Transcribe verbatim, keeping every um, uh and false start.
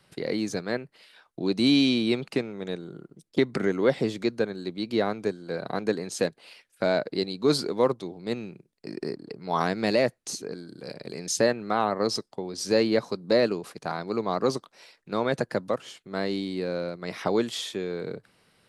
في اي زمان. ودي يمكن من الكبر الوحش جدا اللي بيجي عند ال... عند الانسان. فيعني جزء برضو من معاملات ال... الانسان مع الرزق، وازاي ياخد باله في تعامله مع الرزق، ان هو ما يتكبرش، ما ي... ما يحاولش